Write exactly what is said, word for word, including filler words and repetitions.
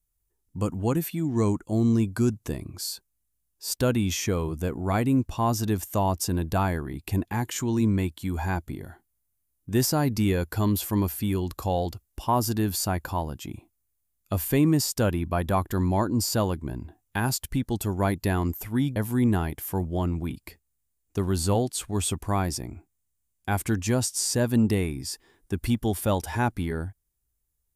But what if you wrote only good things? Studies show that writing positive thoughts in a diary can actually make you happier. This idea comes from a field called positive psychology. A famous study by Doctor Martin Seligman asked people to write down three every night for one week. The results were surprising. After just seven days, the people felt happier